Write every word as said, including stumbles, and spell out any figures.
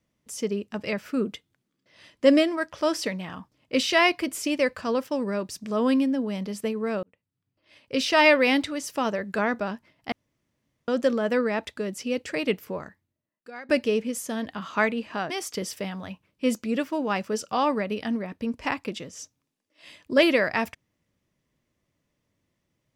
city of Erfurt. The men were closer now. Ishaiah could see their colorful robes blowing in the wind as they rode. Ishaiah ran to his father, Garba, and showed the leather-wrapped goods he had traded for. Garba gave his son a hearty hug. He missed his family. His beautiful wife was already unwrapping packages. Later, after